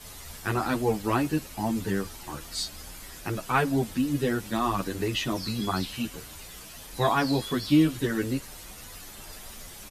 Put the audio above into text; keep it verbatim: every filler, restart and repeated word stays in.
and I will write it on their hearts. And I will be their God, and they shall be my people. For I will forgive their iniquity